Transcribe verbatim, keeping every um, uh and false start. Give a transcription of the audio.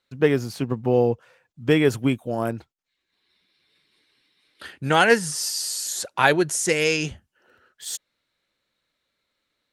as big as the Super Bowl, big as week one? Not as, I would say,